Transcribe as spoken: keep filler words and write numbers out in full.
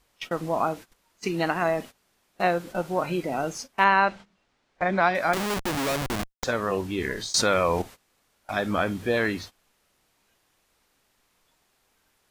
from what I've seen and heard of, of what he does. Uh, and I, I lived in London for several years, so I'm I'm very